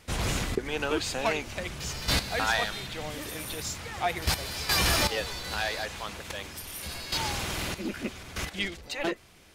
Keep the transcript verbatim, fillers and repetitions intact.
Give me another tank. I just I fucking am. joined and just I hear tanks. Yes, I I spawned the tanks. You did it.